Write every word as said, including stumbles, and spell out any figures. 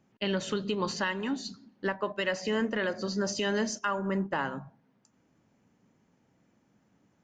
En los últimos años, la cooperación entre las dos naciones ha aumentado.